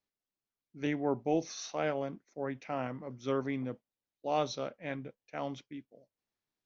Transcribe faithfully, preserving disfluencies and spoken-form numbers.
They were both silent for a time, observing the plaza and townspeople.